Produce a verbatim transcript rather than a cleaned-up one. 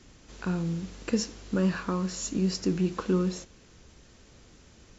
um cause my house used to be closed